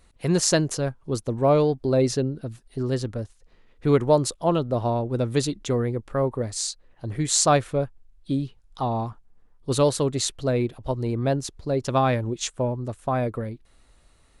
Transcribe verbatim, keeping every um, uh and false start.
In the centre was the royal blazon of Elizabeth, who had once honoured the hall with a visit during a progress, and whose cipher, E R, was also displayed upon the immense plate of iron which formed the fire grate.